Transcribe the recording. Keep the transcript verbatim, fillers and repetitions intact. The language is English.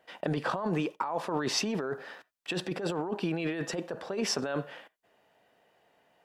and become the alpha receiver just because a rookie needed to take the place of them